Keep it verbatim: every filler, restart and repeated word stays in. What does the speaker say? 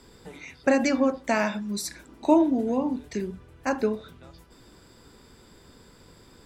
para derrotarmos com o outro a dor.